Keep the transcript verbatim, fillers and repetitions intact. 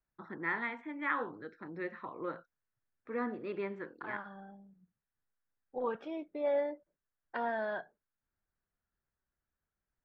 很难来参加我们的团队讨论。不知道你那边怎么样？啊，我这边呃